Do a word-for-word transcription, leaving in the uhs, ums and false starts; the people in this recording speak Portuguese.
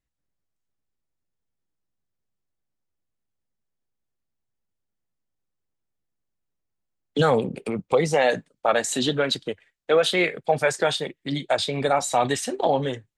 Não, pois é, parece ser gigante aqui. Eu achei, confesso que eu achei, achei engraçado esse nome.